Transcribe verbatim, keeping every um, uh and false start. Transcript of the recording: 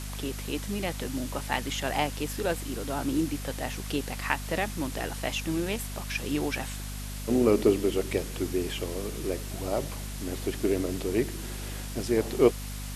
két hét, mire több munkafázissal elkészül az irodalmi indítatású képek háttere, mondta el a festőművész, Paksai József. A nulla ötösből csak kettő vés a legpuhább, mert hogy köré ment törik, ezért öt